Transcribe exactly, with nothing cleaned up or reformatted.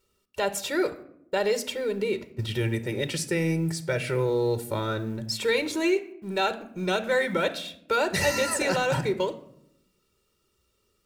That's true. That is true indeed. Did you do anything interesting, special, fun? Strangely, not not very much, but I did see a lot of people.